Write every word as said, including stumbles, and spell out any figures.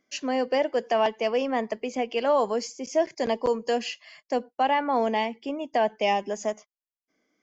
Dušš mõjub ergutavalt ja võimendab isegi loovust, siis õhtune kuum dušš toob parema une, kinnitavad teadlased.